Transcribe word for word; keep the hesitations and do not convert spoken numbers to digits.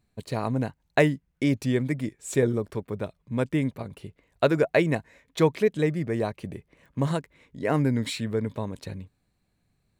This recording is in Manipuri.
ꯃꯆꯥ ꯑꯃꯅ ꯑꯩ ꯑꯦ ꯇꯤ ꯑꯦꯝꯗꯒꯤ ꯁꯦꯜ ꯂꯧꯊꯣꯛꯄꯗ ꯃꯇꯦꯡ ꯄꯥꯡꯈꯤ ꯑꯗꯨꯒ ꯑꯩꯅ ꯆꯣꯀ꯭ꯂꯦꯠ ꯂꯩꯕꯤꯕ ꯌꯥꯈꯤꯗꯦ꯫ ꯃꯍꯥꯛ ꯌꯥꯝꯅ ꯅꯨꯡꯁꯤꯕ ꯅꯨꯄꯥꯃꯆꯥꯅꯤ꯫